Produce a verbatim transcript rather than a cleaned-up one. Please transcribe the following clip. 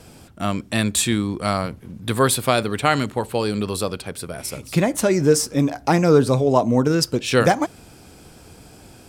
Um, and to uh, diversify the retirement portfolio into those other types of assets. Can I tell you this? And I know there's a whole lot more to this, but sure. that might